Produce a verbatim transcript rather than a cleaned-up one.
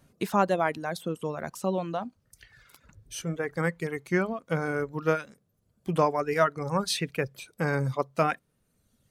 ifade verdiler sözlü olarak salonda. Şunu da eklemek gerekiyor. Ee, burada bu davada yargılanan şirket. Ee, hatta